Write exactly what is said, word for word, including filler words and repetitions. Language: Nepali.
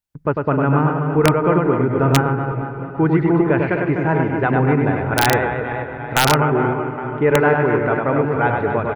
पचपन्नमा पुरक्कड़को युद्धमा कोझिकोडका शक्तिशाली जामोरिनलाई हराएर रावणको केरलाको एउटा प्रमुख राज्य बन्यो।